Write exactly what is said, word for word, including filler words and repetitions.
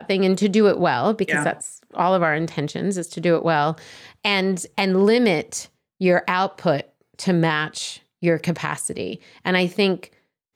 thing and to do it well, because yeah. that's all of our intentions is to do it well, and and limit your output to match your capacity. And I think